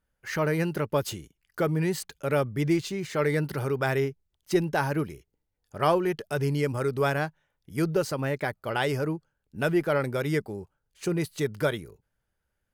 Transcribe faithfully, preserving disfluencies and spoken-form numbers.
षड्यन्त्रपछि communist र विदेशी षड्यन्त्रहरूबारे चिन्ताहरूले Rowlatt अधिनियमहरूद्वारा युद्ध समयका कडाइहरू नवीकरण गरिएको सुनिश्चित गरियो।